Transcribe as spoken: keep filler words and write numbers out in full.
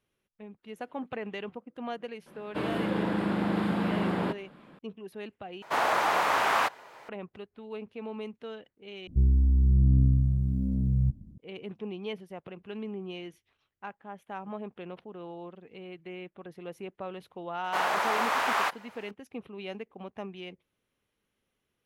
empieza a comprender un poquito más de la historia, de, de, de incluso del país. Por ejemplo, tú en qué momento eh, eh, en tu niñez, o sea, por ejemplo, en mi niñez, acá estábamos en pleno furor eh, de, por decirlo así, de Pablo Escobar, o sea, había muchos conceptos diferentes que influían de cómo también